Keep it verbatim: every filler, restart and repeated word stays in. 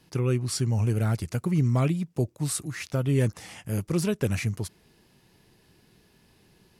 trolejbusy mohly vrátit. Takový malý pokus už tady je. Prozraďte našim posluchačům.